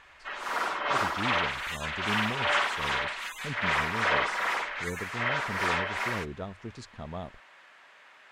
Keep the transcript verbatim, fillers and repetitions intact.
But it even planted in moist soils and near rivers, where the ground can be overflowed after it has come up.